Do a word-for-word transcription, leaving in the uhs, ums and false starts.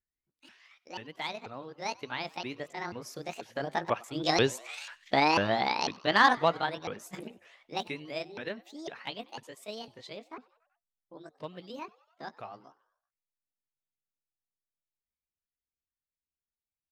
لان انت عارف انا هو دلوقتي معايا فاكر ده سنه ونص وداخل في ثلاث اربع سنين جواز، ف بنعرف بعض بعد الجواز. لكن ما دام في حاجات اساسيه انت شايفها ومطمن ليها توكل على الله.